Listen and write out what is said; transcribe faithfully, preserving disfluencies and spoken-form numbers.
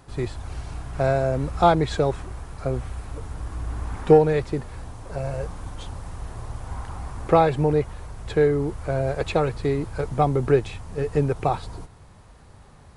Um, I myself have donated uh, prize money to uh, a charity at Bamber Bridge in the past.